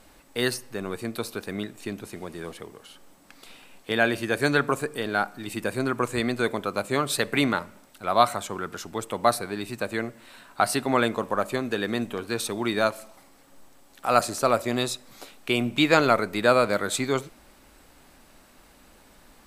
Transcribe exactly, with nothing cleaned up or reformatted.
es de novecientos trece mil ciento cincuenta y dos euros. En la, licitación del en la licitación del procedimiento de contratación se prima la baja sobre el presupuesto base de licitación, así como la incorporación de elementos de seguridad a las instalaciones que impidan la retirada de residuos